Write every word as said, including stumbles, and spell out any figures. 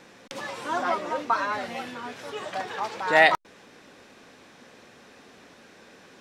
Trẻ